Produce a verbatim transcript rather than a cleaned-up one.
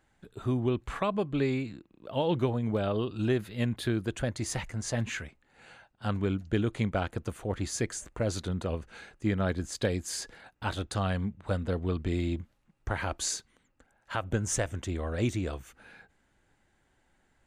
who will probably, all going well, live into the twenty-second century. And we'll be looking back at the forty-sixth President of the United States at a time when there will be perhaps have been seventy or eighty of